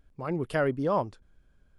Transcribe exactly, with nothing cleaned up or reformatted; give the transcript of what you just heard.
Mine would carry beyond.